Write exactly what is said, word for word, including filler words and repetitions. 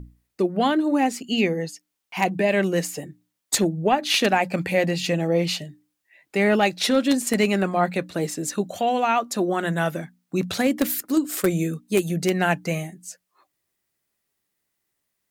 The one who has ears had better listen. To what should I compare this generation? They are like children sitting in the marketplaces who call out to one another. We played the flute for you, yet you did not dance.